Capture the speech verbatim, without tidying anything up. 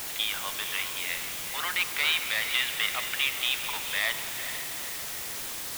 की हामिल रही है। उन्होंने कई मैचेस में अपनी टीम को मैच